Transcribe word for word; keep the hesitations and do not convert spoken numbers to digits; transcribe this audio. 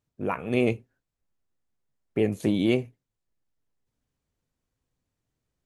หลังนี่เปลี่ยนสี